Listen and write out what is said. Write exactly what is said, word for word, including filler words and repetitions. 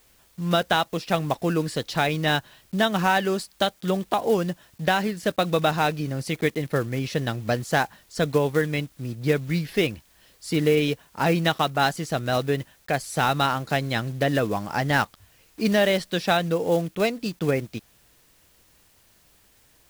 Matapos siyang makulong sa China ng halos tatlong taon dahil sa pagbabahagi ng secret information ng bansa sa government media briefing. Si Lei ay nakabase sa Melbourne kasama ang kanyang dalawang anak. Inaresto siya noong twenty twenty.